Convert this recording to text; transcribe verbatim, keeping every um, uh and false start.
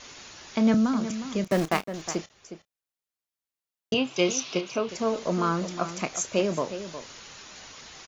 An amount given back to is this the total amount of tax payable.